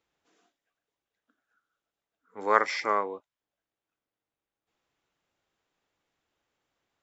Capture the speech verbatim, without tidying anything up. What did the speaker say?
варшава